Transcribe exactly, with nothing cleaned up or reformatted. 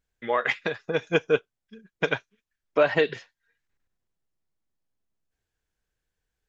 more. But